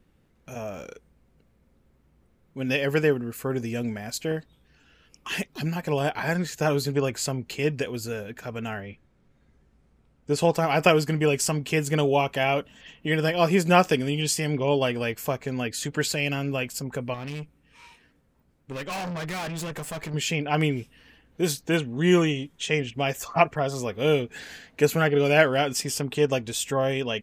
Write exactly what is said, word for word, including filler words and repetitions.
uh, whenever they would refer to the young master, I, I'm not gonna lie, I honestly thought it was gonna be like some kid that was a Kabanari. This whole time, I thought it was gonna be like some kid's gonna walk out. You're gonna think, oh, he's nothing, and then you just see him go like, like fucking like Super Saiyan on like some Kabani. But like, oh my god, he's like a fucking machine. I mean, this this really changed my thought process. Like, oh, guess we're not gonna go that route and see some kid like destroy like